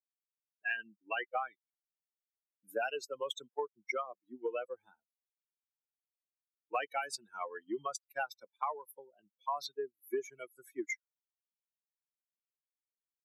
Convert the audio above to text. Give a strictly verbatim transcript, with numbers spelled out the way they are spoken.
And like I knew, that is the most important job you will ever have. Like Eisenhower, you must cast a powerful and positive vision of the future.